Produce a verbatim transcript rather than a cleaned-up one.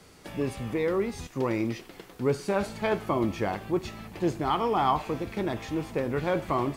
this very strange recessed headphone jack, which does not allow for the connection of standard headphones